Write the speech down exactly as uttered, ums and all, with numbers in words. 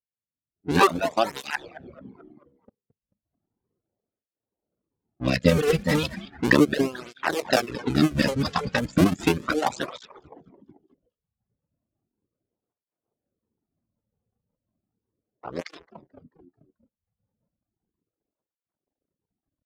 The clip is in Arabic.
لا خالص. وهتعمل ايه تاني جنب المحل بتاع جنب المطعم بتاع الفول في محل عصير؟